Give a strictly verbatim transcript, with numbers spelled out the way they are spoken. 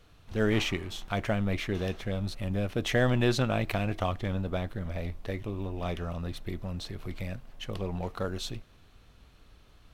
their issues. I try and make sure that trims. And if a chairman isn't, I kind of talk to him in the back room, hey, take it a little lighter on these people and see if we can't show a little more courtesy.